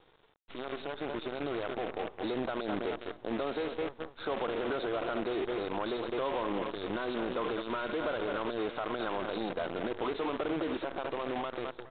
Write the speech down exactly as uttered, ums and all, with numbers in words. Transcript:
sino que se vayan fusionando de a poco, lentamente. Entonces, yo por ejemplo soy bastante eh, molesto con que nadie me toque el mate para que no me desarmen la montañita, ¿entendés? Porque eso me permite quizás estar tomando un mate